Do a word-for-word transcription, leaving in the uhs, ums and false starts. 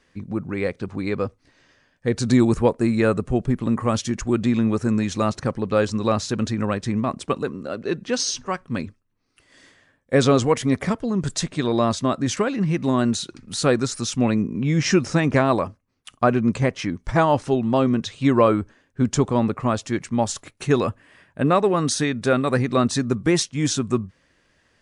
would react if we ever had to deal with what the uh, the poor people in Christchurch were dealing with in these last couple of days, in the last seventeen or eighteen months. But it just struck me, as I was watching a couple in particular last night, the Australian headlines say this this morning: "You should thank Allah I didn't catch you. Powerful moment hero who took on the Christchurch mosque killer." Another one said, another headline said, "The best use of the